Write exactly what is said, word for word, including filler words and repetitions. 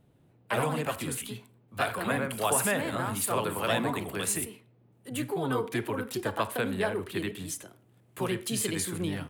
Alors on est parti au ski. Bah quand même trois semaines, hein, histoire de vraiment décompresser. Du coup, on a opté pour le petit appart familial au pied des pistes. Pour les petits, c'est des souvenirs.